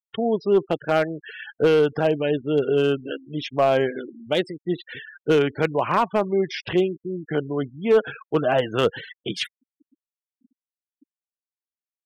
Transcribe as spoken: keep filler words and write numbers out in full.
Laktose vertragen, äh, teilweise äh, nicht mal, weiß ich nicht, äh, können nur Hafermilch trinken, können nur hier und also ich